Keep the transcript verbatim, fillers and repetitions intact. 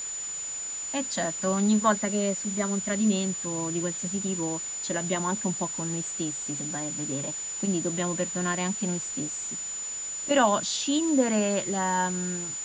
E certo, ogni volta che subiamo un tradimento di qualsiasi tipo ce l'abbiamo anche un po' con noi stessi, se vai a vedere, quindi dobbiamo perdonare anche noi stessi. Però scindere la mhmm,